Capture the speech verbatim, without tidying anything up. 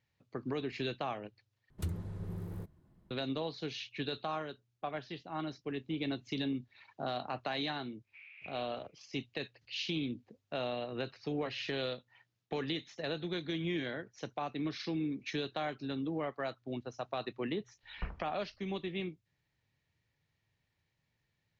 për të mbrojtur qytetarët. Të vendosësh qytetarët pavarësisht anës politike në të cilën uh, ata janë uh, si tetë këshinjt uh, dhe të thuash që policët, edhe duke gënjur se pati më shumë qytetarë të lënduar për atë punë se sa pati policët, pra është ky motivim